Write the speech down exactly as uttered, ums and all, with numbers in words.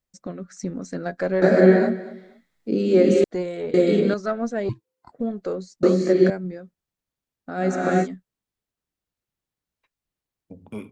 nos conocimos en la carrera y este y nos vamos a ir juntos de intercambio a España.